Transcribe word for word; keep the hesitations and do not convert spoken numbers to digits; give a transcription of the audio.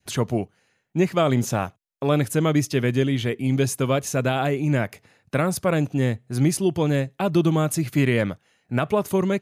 shopu. Nechválim sa, len chcem, aby ste vedeli, že investovať sa dá aj inak. Transparentne, zmysluplne a do domácich firiem. Na platforme,